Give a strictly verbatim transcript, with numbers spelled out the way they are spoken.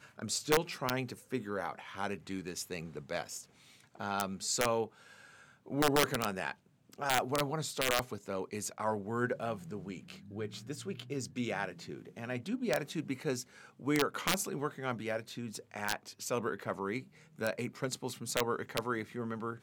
I'm still trying to figure out how to do this thing the best. Um, so we're working on that. Uh, what I want to start off with, though, is our word of the week, which this week is beatitude. And I do beatitude because we are constantly working on beatitudes at Celebrate Recovery, the eight principles from Celebrate Recovery. If you remember